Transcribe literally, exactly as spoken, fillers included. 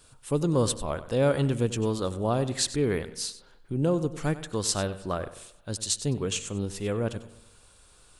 For the most part, they are individuals of wide experience who know the practical side of life as distinguished from the theoretical.